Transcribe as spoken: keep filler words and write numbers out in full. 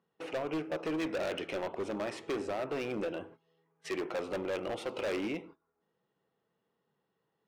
fraude de paternidade, que é uma coisa mais pesada ainda, né? Seria o caso da mulher não só trair,